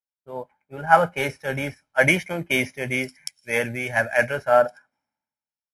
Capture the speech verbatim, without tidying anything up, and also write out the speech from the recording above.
So you will have a case studies, additional case studies where we have addressed our